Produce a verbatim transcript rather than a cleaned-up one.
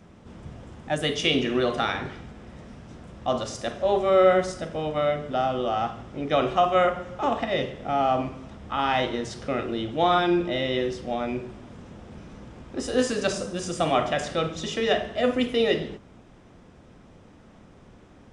as they change in real time. I'll just step over, step over, blah, blah. You can go and hover. Oh, hey, um, I is currently one, A is one. This, this is just, this is some of our test code to show you that everything that